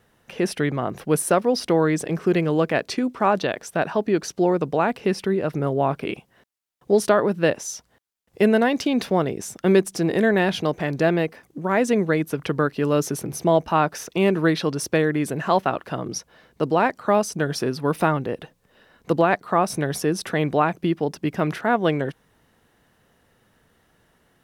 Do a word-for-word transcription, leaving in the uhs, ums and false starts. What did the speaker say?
History Month with several stories, including a look at two projects that help you explore the Black history of Milwaukee. We'll start with this. In the nineteen twenties, amidst an international pandemic, rising rates of tuberculosis and smallpox, and racial disparities in health outcomes, the Black Cross Nurses were founded. The Black Cross Nurses train Black people to become traveling nurses